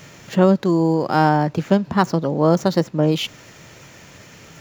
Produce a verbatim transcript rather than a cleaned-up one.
travel to uh different parts of the world such as malaysia